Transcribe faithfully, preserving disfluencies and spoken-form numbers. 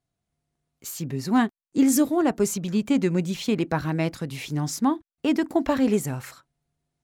Si besoin, ils auront la possibilité de modifier les paramètres du financement et de comparer les offres.